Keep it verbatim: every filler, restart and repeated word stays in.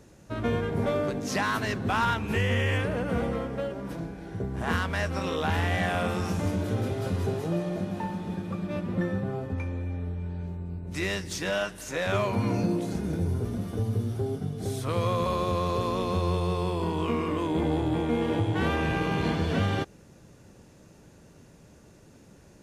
But Johnny Barnett, I'm at the last. Did you tell me so?